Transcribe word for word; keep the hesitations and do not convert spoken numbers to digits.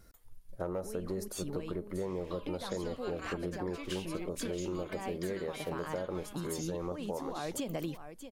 Она содействует укреплению в отношениях между людьми принципов взаимного доверия, солидарности и взаимопомощи.